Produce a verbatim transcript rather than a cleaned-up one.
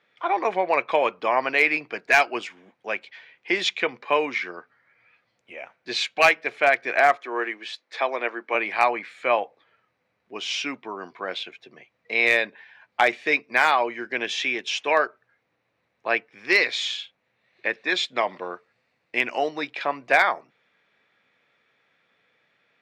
I don't know if I want to call it dominating, but that was like his composure. Yeah. Despite the fact that afterward he was telling everybody how he felt was super impressive to me. And I think now you're going to see it start like this at this number and only come down.